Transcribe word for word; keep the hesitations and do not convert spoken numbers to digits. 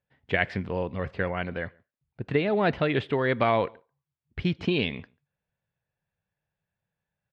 Jacksonville, North Carolina there. But today I want to tell you a story about PTing.